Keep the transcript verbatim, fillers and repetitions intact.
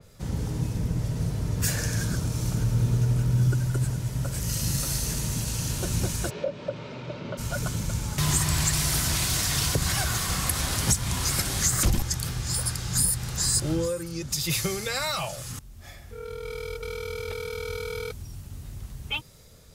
What do you do now?